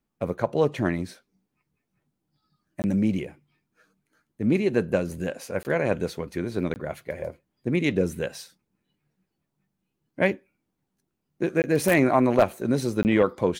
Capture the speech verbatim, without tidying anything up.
of a couple of attorneys and the media. The media that does this. I forgot I had this one too. This is another graphic I have. The media does this. Right? They're saying on the left, and this is the New York Post